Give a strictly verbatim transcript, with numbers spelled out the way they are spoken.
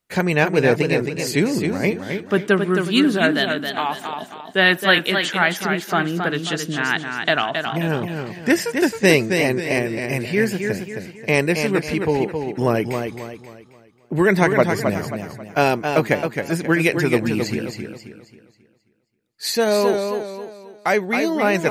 coming out with it, I think, I think soon, soon, right? right? But the but reviews, the reviews are that it's awful. awful. That it's like, it, it tries to be funny, but it's just not at all. At all. No. No. This is this the thing, thing. And, and, and, and here's, here's the thing. thing. And this and is where people, people like, like, like, we're going to talk about this now. now. Um, okay, okay. This, we're going to get into the weeds here. So, I realized that